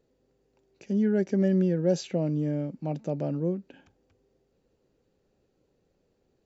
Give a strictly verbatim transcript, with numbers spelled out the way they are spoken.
can you recommend me a restaurant near Martaban Road